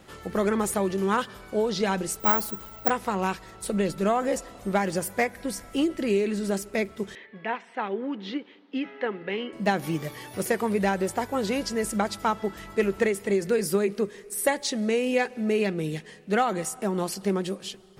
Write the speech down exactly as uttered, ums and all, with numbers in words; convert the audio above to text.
O programa Saúde no Ar hoje abre espaço para falar sobre as drogas em vários aspectos, entre eles os aspectos da saúde e também da vida. Você é convidado a estar com a gente nesse bate-papo pelo três três dois oito, sete seis seis seis. Drogas é o nosso tema de hoje.